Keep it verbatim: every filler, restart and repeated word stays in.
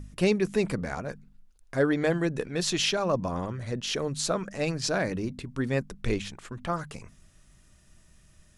came to think about it, I remembered that Missus Schallebaum had shown some anxiety to prevent the patient from talking.